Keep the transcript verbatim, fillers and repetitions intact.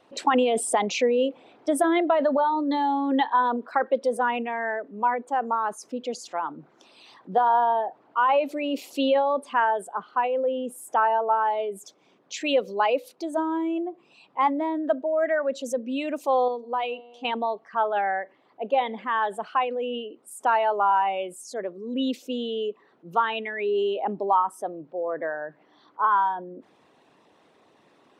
twentieth century, designed by the well-known um, carpet designer Martha Moss Featurstrom. The ivory field has a highly stylized tree of life design, and then the border, which is a beautiful light camel color, again has a highly stylized sort of leafy, vinery, and blossom border. Um,